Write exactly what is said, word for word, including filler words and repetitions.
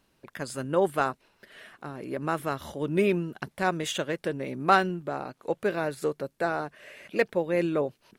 קזנובה, הימיו האחרונים, אתה משרת הנאמן באופרה הזאת, אתה לפורלו,